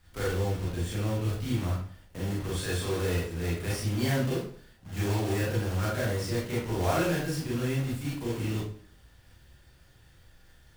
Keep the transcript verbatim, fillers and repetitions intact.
perdón, protección a autoestima en mi proceso de, de crecimiento, yo voy a tener una carencia que probablemente si yo lo identifico y lo,